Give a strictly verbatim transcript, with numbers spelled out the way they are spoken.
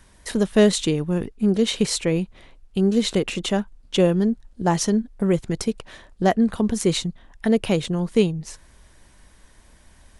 For the first year were English history, English literature, German, Latin, arithmetic, Latin composition, and occasional themes.